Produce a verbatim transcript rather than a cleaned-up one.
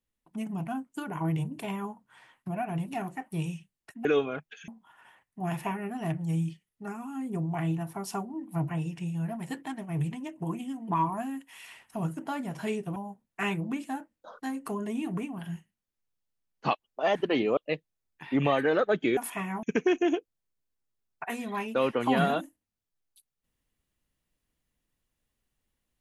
Nhưng mà nó cứ đòi điểm cao. Mà nó đòi điểm cao bằng cách gì? Thế luôn mà. Ngoài phao ra nó làm gì? Nó dùng mày làm phao sống. Và mày thì người đó mày thích đó thì mày bị nó nhắc mũi như con bò á. Xong rồi cứ tới giờ thi tụi cô ai cũng biết hết. Tới cô Lý cũng biết mà. Thật ấy tính là gì quá. Chị mời ra lớp nói chuyện. Nó phao. Ê mày tôi còn nhớ